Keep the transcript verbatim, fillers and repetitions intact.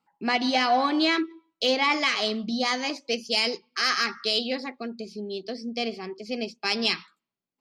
María Oña era la enviada especial a aquellos acontecimientos interesantes en España.